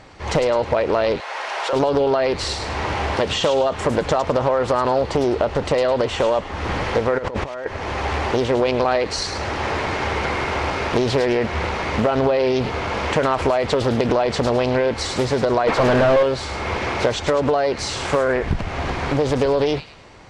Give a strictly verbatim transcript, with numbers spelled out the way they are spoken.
tail white light. So logo lights that show up from the top of the horizontal to up the tail, they show up the vertical part. These are wing lights. These are your runway turn-off lights. Those are the big lights on the wing roots. These are the lights on the nose. These are strobe lights for visibility.